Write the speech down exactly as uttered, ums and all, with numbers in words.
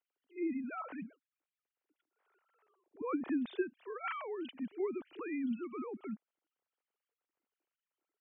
Katie nodded. One can sit for hours before the flames of an open